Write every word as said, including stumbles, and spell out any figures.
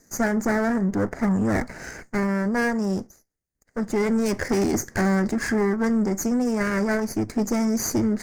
相交了很多朋友。嗯、呃，那你我觉得你也可以呃就是问你的经理啊，要一些推荐信